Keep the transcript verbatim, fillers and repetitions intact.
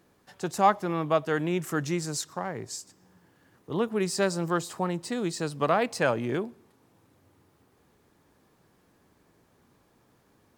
to talk to them about their need for Jesus Christ. But look what he says in verse twenty-two. He says, but I tell you,